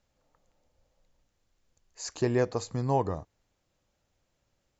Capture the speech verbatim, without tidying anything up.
скелет осьминога